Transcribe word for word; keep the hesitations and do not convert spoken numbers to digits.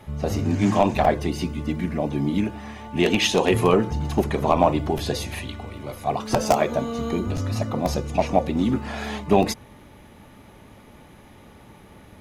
Ça, c'est une, une grande caractéristique du début de l'an deux mille. Les riches se révoltent, ils trouvent que vraiment les pauvres, ça suffit, quoi. Il va falloir que ça s'arrête un petit peu parce que ça commence à être franchement pénible. Donc,